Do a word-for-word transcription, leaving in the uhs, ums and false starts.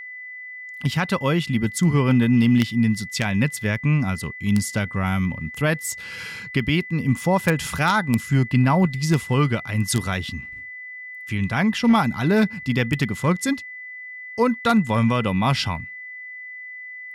Ich hatte euch, liebe Zuhörenden, nämlich in den sozialen Netzwerken, also Instagram und Threads, gebeten, im Vorfeld Fragen für genau diese Folge einzureichen. Vielen Dank schon mal an alle, die der Bitte gefolgt sind. Und dann wollen wir doch mal schauen.